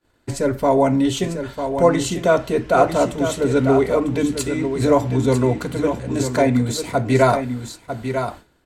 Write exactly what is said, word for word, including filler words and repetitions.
ሰልፋ ዋን ኔሽን ፖሊሲታት የተአታቱ ስለዘለው እም ድምጽ ይዝረኽቡ ዘለው ክትብል ንስካይ ኒውስ ሓቢራ